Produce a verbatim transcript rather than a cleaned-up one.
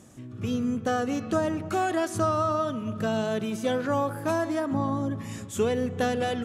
Pintadito el corazón, caricia roja de amor, suelta la luz.